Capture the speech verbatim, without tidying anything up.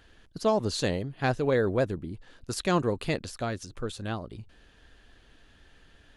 It's all the same, Hathaway or Weatherby. The scoundrel can't disguise his personality.